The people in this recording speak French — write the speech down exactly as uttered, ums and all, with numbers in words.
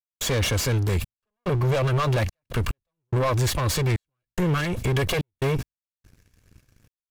C H S L D. Le gouvernement de la C A Q peut prétendre vouloir dispenser des soins humains et de qualité